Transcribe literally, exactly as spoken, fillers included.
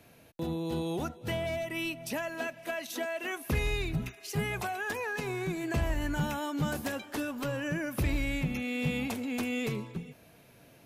ओ तेरी झलक शर्फी श्रीवल्ली नैना मदक बर्फी।